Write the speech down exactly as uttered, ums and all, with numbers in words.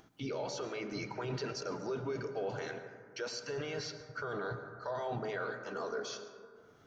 He also made the acquaintance of Ludwig Uhland, Justinus Kerner, Karl Mayr and others.